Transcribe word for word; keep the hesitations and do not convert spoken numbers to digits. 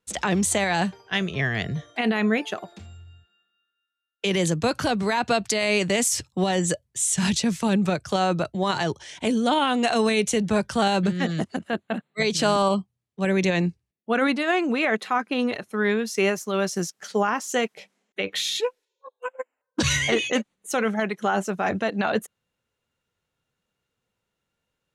I'm Sarah. I'm Erin. And I'm Rachel. It is a book club wrap-up day. This was such a fun book club. One, a long-awaited book club. Mm. Rachel, what are we doing? What are we doing? We are talking through C S Lewis's classic fiction. it, it's sort of hard to classify, but no, it's